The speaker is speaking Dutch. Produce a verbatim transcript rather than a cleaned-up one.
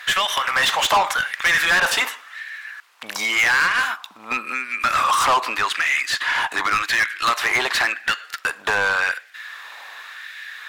is wel gewoon de meest constante. Ik weet niet of jij dat ziet. Ja, m- m- grotendeels mee eens. Ik bedoel natuurlijk, laten we eerlijk zijn, dat de...